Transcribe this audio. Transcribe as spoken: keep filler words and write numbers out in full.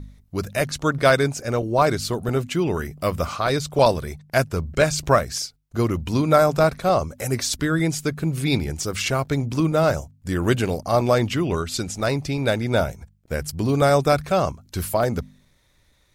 with expert guidance and a wide assortment of jewelry of the highest quality at the best price. Go to Blue Nile dot com and experience the convenience of shopping Blue Nile, the original online jeweler since nineteen ninety-nine. That's Blue Nile dot com to find the